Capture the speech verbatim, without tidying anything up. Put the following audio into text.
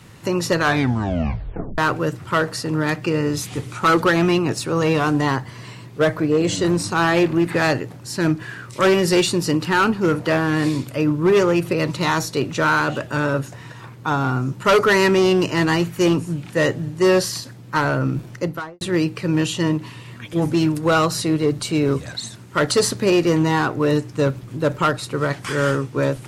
things that I'm about with Parks and Rec is the programming. It's really on that recreation side. We've got some organizations in town who have done a really fantastic job of um, programming, and I think that this um, advisory commission will be well suited to yes. participate in that with the, the Parks Director, with